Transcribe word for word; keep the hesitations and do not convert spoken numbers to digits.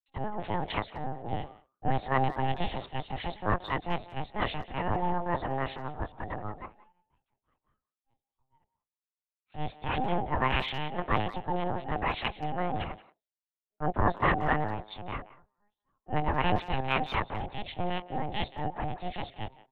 уже участвовали мы с вами политические существа в соответствии с нашей природой и указом нашего Господа Бога. Христианин, говорящий на политику, не нужно обращать внимание. Он просто обманывает себя. Мы говорим, что являемся политичными, но действуем политически,